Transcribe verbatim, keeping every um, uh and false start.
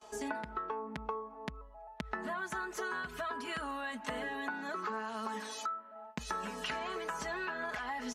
That was until I found you right there in the crowd. You came into my life.